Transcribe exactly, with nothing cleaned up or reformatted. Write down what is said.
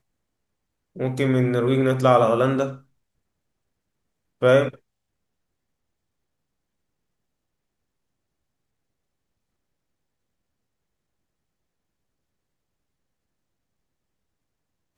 ممكن من النرويج نطلع على هولندا. فاهم.